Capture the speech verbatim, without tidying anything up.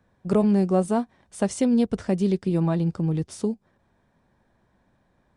Огромные глаза совсем не подходили к ее маленькому лицу,